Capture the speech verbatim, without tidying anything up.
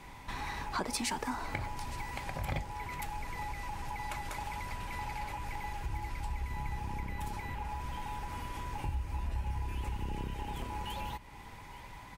好的，请稍等。